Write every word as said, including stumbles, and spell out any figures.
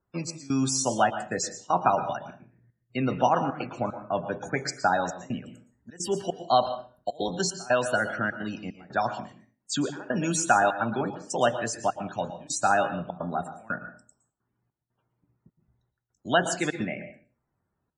to select this pop-out button in the bottom right corner of the Quick Styles menu. This will pull up all of the styles that are currently in my document. To add a new style, I'm going to select this button called New Style in the bottom left corner. Let's give it a name.